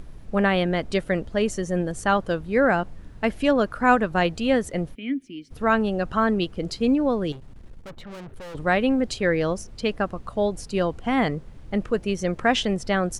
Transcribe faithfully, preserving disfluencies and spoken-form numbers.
When I am at different places in the south of Europe, I feel a crowd of ideas and fancies thronging upon me continually. But to unfold writing materials, take up a cold steel pen, and put these impressions down